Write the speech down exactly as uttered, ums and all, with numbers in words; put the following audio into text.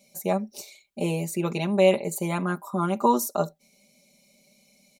Eh, si lo quieren ver, se llama Chronicles of